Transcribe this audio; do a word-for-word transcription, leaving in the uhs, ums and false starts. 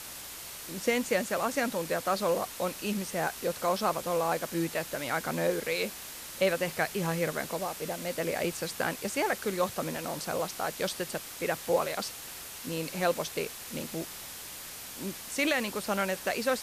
Sen sijaan siellä asiantuntijatasolla on ihmisiä, jotka osaavat olla aika pyyteettömiä, aika nöyriä, eivät ehkä ihan hirveän kovaa pidä meteliä itsestään. Ja siellä kyllä johtaminen on sellaista, että jos et sä pidä puolias, niin helposti, niin kuin, silleen niin kuin sanon, että isoissa